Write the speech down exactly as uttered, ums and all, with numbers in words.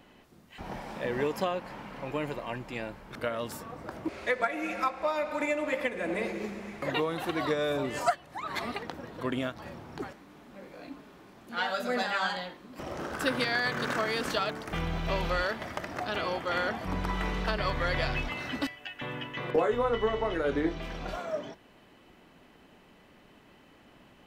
Hey, real talk, I'm going for the aunties. Girls. Hey, bhai, appa kudiyan nu vekhਣ ਜਾਂਦੇ. I'm going for the girls. Kudiyan. I wasn't planning on it. To hear Notorious Jug over and over and over again. Why are you on a bro bhangra, dude?